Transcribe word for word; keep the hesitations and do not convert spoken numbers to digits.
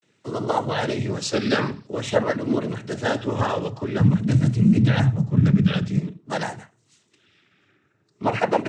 صلى الله عليه وسلم. وشر الأمور محدثاتها وكل محدثة بدعة وكل بدعة ضلالة. مرحبا